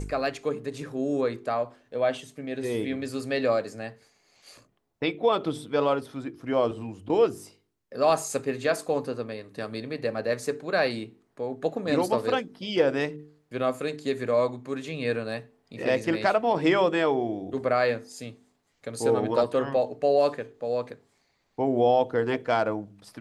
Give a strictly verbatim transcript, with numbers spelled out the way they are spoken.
Aquela de corrida de rua e tal. Eu acho os primeiros Sei. filmes os melhores, né? Tem quantos Velozes e Furiosos? Uns doze? Nossa, perdi as contas também, não tenho a mínima ideia, mas deve ser por aí. Um pouco Virou menos, uma talvez. franquia, né? Virou uma franquia, virou algo por dinheiro, né? É, aquele cara Infelizmente. morreu, né? O O Brian, sim. Que eu não sei o Pô, nome o do ator, ator Paul, o Paul Walker. Paul Walker. Paul Walker, né, cara? O